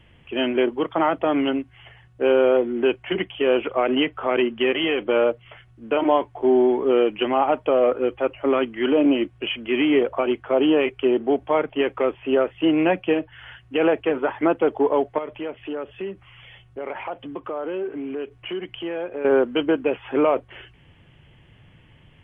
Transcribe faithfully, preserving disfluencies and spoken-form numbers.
kirin ler gur qanata min li Türkiye aliye karîgeriye be dema ku cemaata Fethullah Gülenî piştgiriye alîkariye ke bu partiyeka siyasî neke geleke zehmete ku ew partiya siyasî rahat bikare li Türkiye bibe desthilat.